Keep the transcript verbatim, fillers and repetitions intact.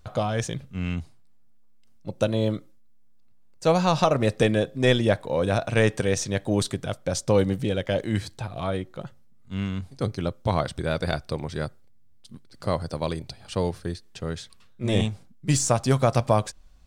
takaisin. Mm. Mutta niin, se on vähän harmi, ettei ne neljä K ja Ray Tracing ja kuusikymmentä F P S toimi vieläkään yhtä aikaa. Mm. Nyt on kyllä paha, jos pitää tehdä tommosia kauheita valintoja. Sophie's Choice. Niin. Missaat joka tapauksessa.